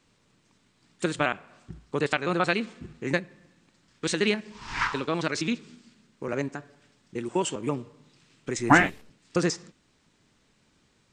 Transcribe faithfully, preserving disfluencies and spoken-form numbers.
Entonces, para contestar, ¿de dónde va a salir el dinero? Pues saldría de lo que vamos a recibir por la venta del lujoso avión presidencial. Entonces,